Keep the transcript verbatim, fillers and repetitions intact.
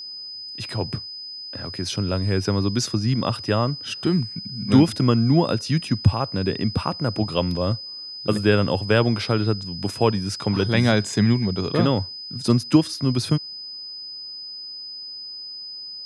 ich glaube, ja, okay, ist schon lange her, ist ja mal so bis vor sieben, acht Jahren. Stimmt. Durfte man nur als YouTube-Partner, der im Partnerprogramm war, also der dann auch Werbung geschaltet hat, bevor dieses komplett... Ach, länger als zehn Minuten war das, oder? Genau. Sonst durftest du nur bis fünf...